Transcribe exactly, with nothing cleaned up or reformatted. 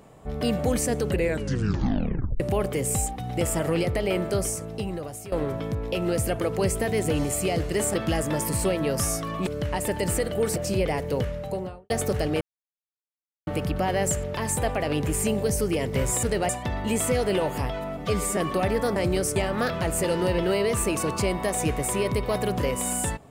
Impulsa tu creatividad. Deportes. Desarrolla talentos. Innovación. En nuestra propuesta desde Inicial tres plasmas tus sueños. Hasta tercer curso de bachillerato. Con aulas totalmente equipadas hasta para veinticinco estudiantes. Liceo de Loja. El Santuario Don Años llama al cero nueve nueve, seis ocho cero, siete siete cuatro tres.